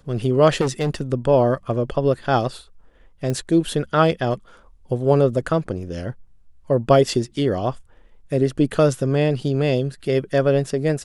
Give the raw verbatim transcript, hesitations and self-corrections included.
when he rushes into the bar of a public house and scoops an eye out of one of the company there, or bites his ear off, it is because the man he maims gave evidence against